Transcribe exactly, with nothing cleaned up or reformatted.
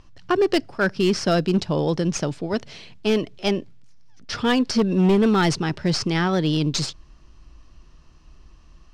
I'm a bit quirky, so I've been told, and so forth. And and trying to minimize my personality and just